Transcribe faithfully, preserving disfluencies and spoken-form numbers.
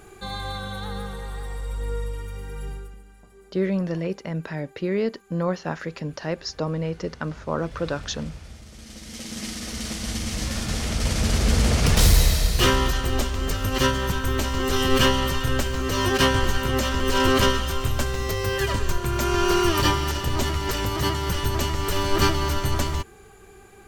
During the late Empire period, North African types dominated amphora production.